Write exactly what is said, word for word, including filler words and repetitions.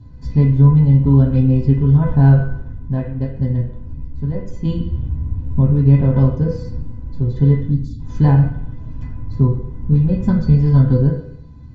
It's like zooming into an image, it will not have that depth in it. So let's see what we get out of this. So still it looks flat, so we'll make some changes onto this.